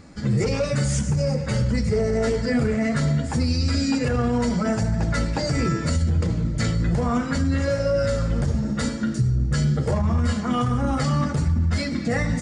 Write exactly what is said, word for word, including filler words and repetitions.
Let's get together and feel alright. One love, one heart, give thanks.